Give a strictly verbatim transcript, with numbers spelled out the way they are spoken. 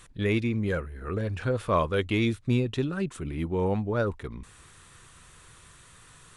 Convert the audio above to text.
Lady Muriel and her father gave me a delightfully warm welcome.